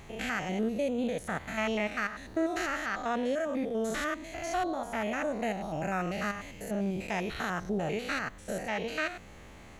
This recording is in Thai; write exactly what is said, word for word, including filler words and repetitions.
ค่ะอันนี้เป็นเด็ดสัตว์ให้นะคะลูกค้าค่ะตอนนี้เราดูว่าชอบมอไซค์หน้าโรงแรมของเรานะคะจะมีแฟนขาหัวด้วยค่ะสนใจไหมคะ